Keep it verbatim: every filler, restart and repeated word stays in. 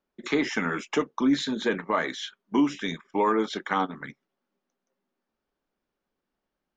Vacationers took Gleason's advice, boosting Florida's economy.